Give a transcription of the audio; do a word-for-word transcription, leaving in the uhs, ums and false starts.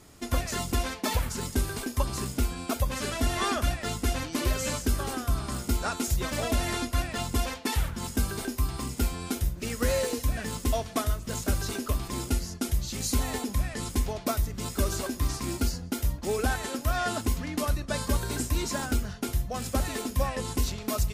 Once party involved, she must